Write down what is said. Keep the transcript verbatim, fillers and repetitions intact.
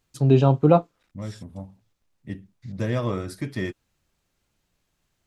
sont déjà un peu là. Ouais, je comprends. Et d'ailleurs, euh, est-ce que tu es